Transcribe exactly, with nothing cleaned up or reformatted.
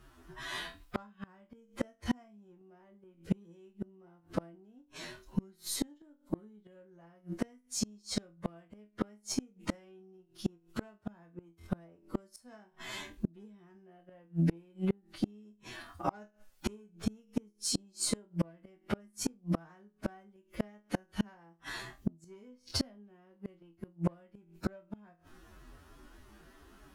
पहाडी तथा हिमाली भेगमा पनि हुस्सुर कुहिरो लाग्दा चिसो बढेपछि दैनिकी प्रभावित भएको छ। बिहान र बेलुकी अत्यधिक चिसो बढेपछि बालबालिका तथा ज्येष्ठ नागरिक बढी प्रभाव